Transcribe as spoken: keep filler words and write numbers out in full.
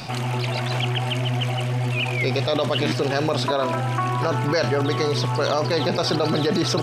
Oke, kita udah pakai stun hammer sekarang. Not bad, you're making. Oke, kita sudah menjadi